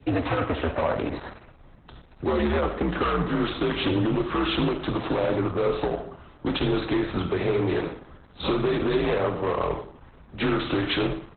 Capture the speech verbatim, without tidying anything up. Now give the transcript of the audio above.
the Turkish authorities. Well, you have concurrent jurisdiction. You look first, you look to the flag of the vessel, which in this case is Bahamian. So they, they have uh, jurisdiction.